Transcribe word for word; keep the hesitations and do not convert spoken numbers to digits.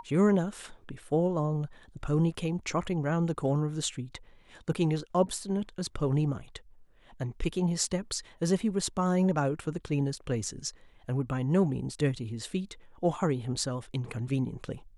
Sure enough, before long, the pony came trotting round the corner of the street, looking as obstinate as pony might, and picking his steps as if he were spying about for the cleanest places, and would by no means dirty his feet or hurry himself inconveniently.